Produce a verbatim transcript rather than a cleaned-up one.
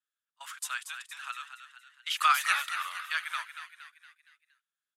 Aufgezeichnet in Halle. Ich war ein ja, ja, genau.